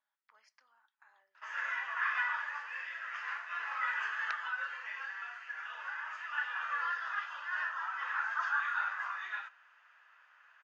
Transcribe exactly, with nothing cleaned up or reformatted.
puesto al...